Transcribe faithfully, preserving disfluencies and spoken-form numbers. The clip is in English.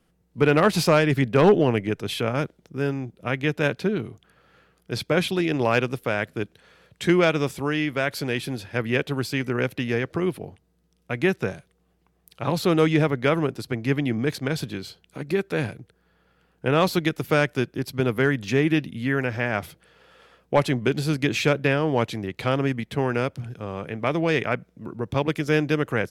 But in our society, if you don't want to get the shot, then I get that too, especially in light of the fact that two out of the three vaccinations have yet to receive their F D A approval. I get that. I also know you have a government that's been giving you mixed messages. I get that. And I also get the fact that it's been a very jaded year and a half watching businesses get shut down, watching the economy be torn up. Uh, and by the way, I, Republicans and Democrats,